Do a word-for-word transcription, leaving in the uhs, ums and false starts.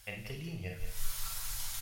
Ende Linie.